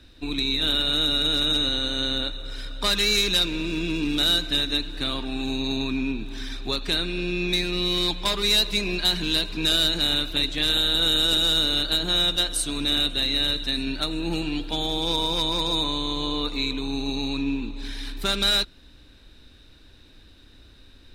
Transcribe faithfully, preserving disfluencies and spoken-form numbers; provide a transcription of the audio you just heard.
أولياء قليلا ما تذكرون وكم من قرية أهلكناها فجاءها بأسنا بياتا أو هم قائلون فما